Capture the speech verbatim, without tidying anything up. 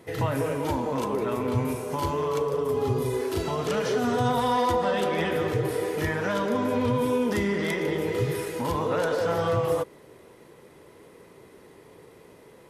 幻莫冷破，我的手白月路，月亮梦的我的手。